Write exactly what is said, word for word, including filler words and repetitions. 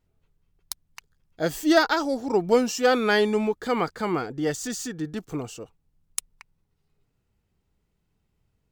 Afia ahohoro bonsua nan no mu kama kama de asisi didipono so.